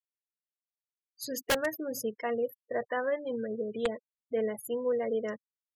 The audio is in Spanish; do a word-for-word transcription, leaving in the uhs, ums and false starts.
Sus temas musicales trataban en mayoría de la singularidad.